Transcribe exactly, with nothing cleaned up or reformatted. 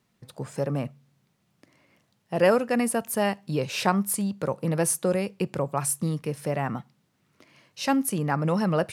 firmy. Reorganizace je šancí pro investory i pro vlastníky firem. Šancí na mnohem lepší